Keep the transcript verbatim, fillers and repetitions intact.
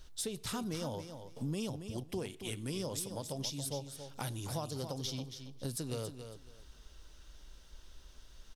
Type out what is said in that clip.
所以他没有没有不对，也没有什么东西说啊，你画这个东西，呃，这个